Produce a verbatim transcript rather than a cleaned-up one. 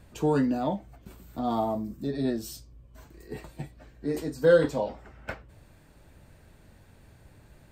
touring now. Um, it is, it, it's very tall.